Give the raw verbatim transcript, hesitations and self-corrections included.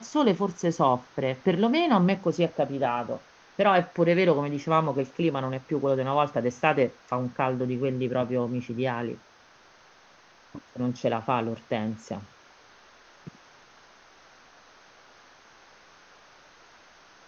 sole forse soffre, perlomeno a me così è capitato. Però è pure vero, come dicevamo, che il clima non è più quello di una volta, d'estate fa un caldo di quelli proprio micidiali, non ce la fa l'ortensia.